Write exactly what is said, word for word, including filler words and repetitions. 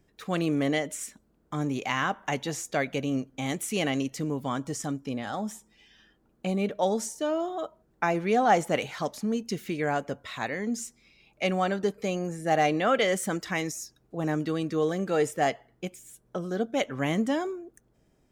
twenty minutes on the app, I just start getting antsy and I need to move on to something else. And it also, I realized that it helps me to figure out the patterns. And one of the things that I notice sometimes when I'm doing Duolingo is that it's a little bit random.